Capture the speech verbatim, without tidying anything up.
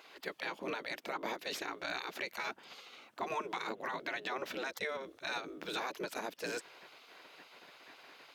ኢትዮጵያ ሆና በኤርትራ በሀፈሻ በአፍሪካ ከምኡውን በአህጉራዊ ደረጃውን ፍላጥ ብዙሓት መጽሓፍቲ